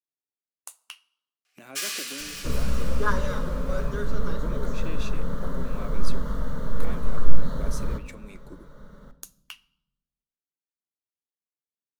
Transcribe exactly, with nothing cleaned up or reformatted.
nihaza kugwa enjura omu kasheeshe ak'omwabazyo kandi habwe nihakwatsire bicu omu iguru.